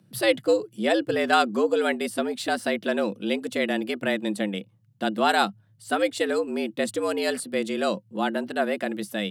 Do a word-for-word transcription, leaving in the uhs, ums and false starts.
వెబ్సైట్కు Yelp లేదా Google వంటి సమీక్షా సైట్లను లింక్ చేయడానికి ప్రయత్నించండి. తద్వారా సమీక్షలు మీ టెస్టిమోనియల్స్ పేజీలో వాటంతట అవే కనిపిస్తాయి.